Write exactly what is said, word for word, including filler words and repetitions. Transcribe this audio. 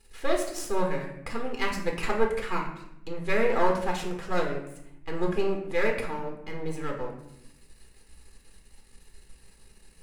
First saw her coming out of a covered cart in very old-fashioned clothes and looking very cold and miserable.